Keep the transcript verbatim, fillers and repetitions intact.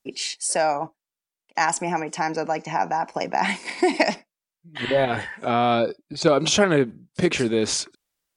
each. So ask me how many times I'd like to have that play back. Yeah. Uh, so I'm just trying to picture this.